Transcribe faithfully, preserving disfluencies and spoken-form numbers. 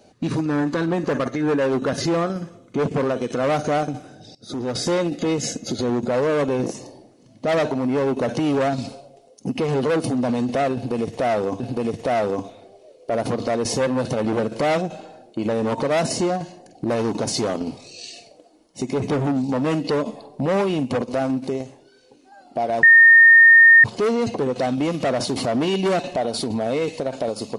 y fundamentalmente a partir de la educación, que es por la que trabajan sus docentes, sus educadores, cada comunidad educativa, y que es el rol fundamental del Estado, del Estado, para fortalecer nuestra libertad y la democracia, la educación. Así que este es un momento muy importante para ustedes, pero también para sus familias, para sus maestras, para sus